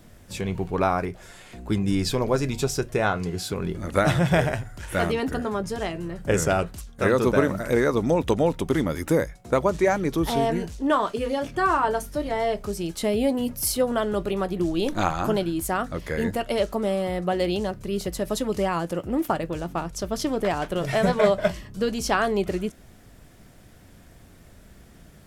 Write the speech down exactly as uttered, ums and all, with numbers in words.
popolari, quindi sono quasi diciassette anni che sono lì. Tante, sta diventando maggiorenne. Esatto. È arrivato, prima, è arrivato molto molto prima di te. Da quanti anni tu sei eh, lì? No, in realtà la storia è così, cioè io inizio un anno prima di lui ah, con Elisa, okay. inter- eh, come ballerina, attrice, cioè facevo teatro, non fare quella faccia, facevo teatro, avevo dodici anni, tredici